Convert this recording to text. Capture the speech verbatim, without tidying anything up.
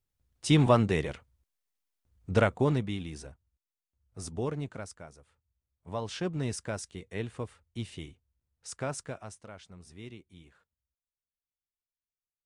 Тим Вандерер. Драконы Бейлиза. Сборник рассказов. Волшебные сказки эльфов и фей. Сказка о страшном звере и их